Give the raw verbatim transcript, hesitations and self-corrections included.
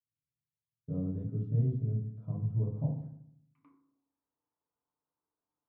The negotiations come to a halt.